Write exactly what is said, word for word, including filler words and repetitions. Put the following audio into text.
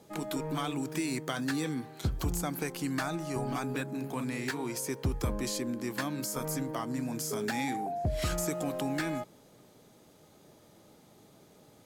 Pour tout malouté et paniem, tout ça me fait qui mal yo, man bête me connaît yo, et c'est tout empêché me devant me sentir parmi mon sang yo. C'est contre tout même.